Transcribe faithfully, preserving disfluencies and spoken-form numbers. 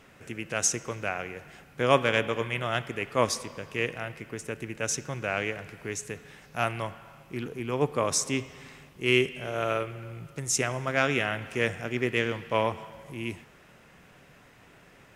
attività secondarie, però verrebbero meno anche dei costi, perché anche queste attività secondarie, anche queste hanno i, i loro costi, e ehm, pensiamo magari anche a rivedere un po' i